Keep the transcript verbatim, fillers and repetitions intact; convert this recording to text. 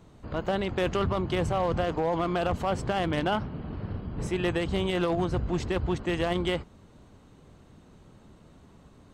पता नहीं petrol pump कैसा होता है गोवा में, मेरा फर्स्ट टाइम है ना, इसीलिए देखेंगे, लोगों से पूछते पूछते जाएंगे।